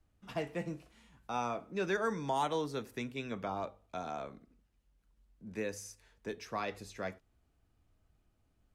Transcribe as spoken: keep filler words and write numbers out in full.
I think, uh, you know, there are models of thinking about um, this that try to strike